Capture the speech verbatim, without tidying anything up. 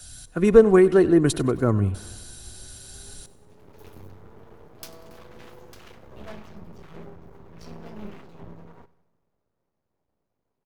Have you been worried lately, Mister Montgomery?